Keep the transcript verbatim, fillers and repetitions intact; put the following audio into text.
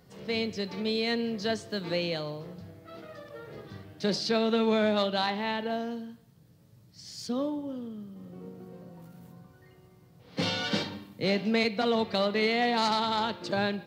Painted me in just a veil to show the world I had a soul. It made the local D A R turn